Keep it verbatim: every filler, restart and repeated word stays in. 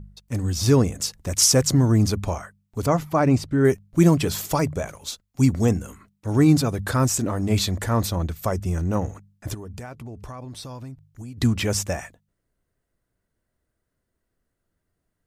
and resilience that sets Marines apart. With our fighting spirit, we don't just fight battles, we win them. Marines are the constant our nation counts on to fight the unknown. And through adaptable problem solving, we do just that.